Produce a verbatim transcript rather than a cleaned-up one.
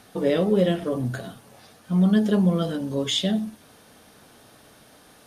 La veu era ronca, amb una tremolor d'angoixa.